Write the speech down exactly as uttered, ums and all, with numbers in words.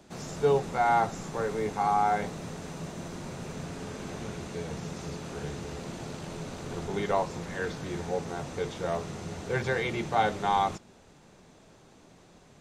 Still fast, slightly high. This is crazy. Gonna bleed off some airspeed holding that pitch up. There's our eighty-five knots.